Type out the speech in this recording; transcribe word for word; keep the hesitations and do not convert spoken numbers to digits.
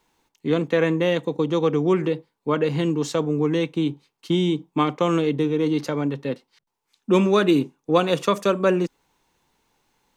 yontere nde koko jogodo wulde waɗa hendu sabu ngu leki ki ma tolno e degereji caɓanɗe tati ɗum waɗi won e coftal ɓalli